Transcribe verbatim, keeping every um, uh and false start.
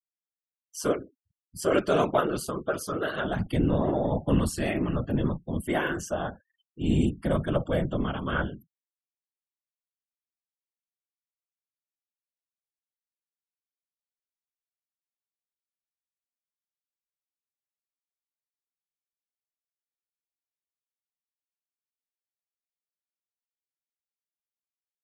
Sobre, sobre todo cuando son personas a las que no conocemos, no tenemos confianza y creo que lo pueden tomar a mal.